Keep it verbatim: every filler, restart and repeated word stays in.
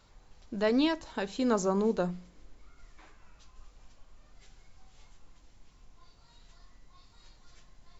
да нет афина зануда